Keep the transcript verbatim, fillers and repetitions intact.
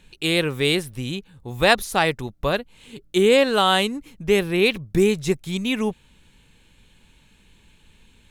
Airways दी website उप्पर airline दे rate बेजकीनी रूप